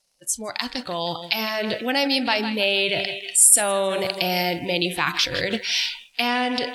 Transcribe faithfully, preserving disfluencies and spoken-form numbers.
it's more ethical. And what I mean by made, sewn, and manufactured. And